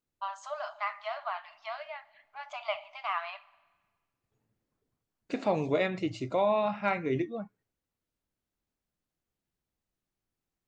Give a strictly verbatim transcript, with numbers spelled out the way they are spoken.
Ờ, số lượng nam giới và nữ giới á, nó chênh lệch như thế nào em? Cái phòng của em thì chỉ có hai người nữ thôi.